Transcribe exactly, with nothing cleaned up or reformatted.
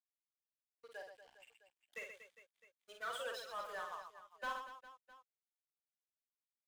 不准。对，你描述的情况非常好。刚。